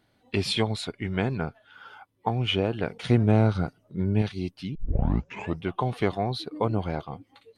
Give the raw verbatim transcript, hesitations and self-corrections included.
et sciences humaines, Angèle Kremer-Merietti, maître de conférences honoraire.